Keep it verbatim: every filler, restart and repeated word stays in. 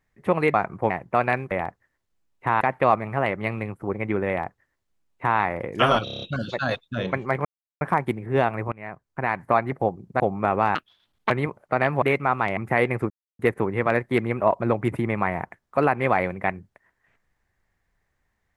ช่วงเรียนอะผมอะตอนนั้นไปอะชาการ์ดจอมยังเท่าไหร่มันยังหนึ่งศูนย์กันอยู่เลยอ่ะใช่แล้อ่าวแบบใช่มันใช่ใช่มันมันค่อนข้างกินเครื่องเลยพวกเนี้ยขนาดตอนที่ผมผมแบบว่าตอนนี้ตอนนั้นผมเดทมาใหม่ผมใช้หนึ่งศูนย์เจ็ดศูนย์ใช่ป่ะแล้วเกมนี้มันออกมันลงพีซีใหม่ๆอ่ะก็รันไม่ไหวเหมือนกัน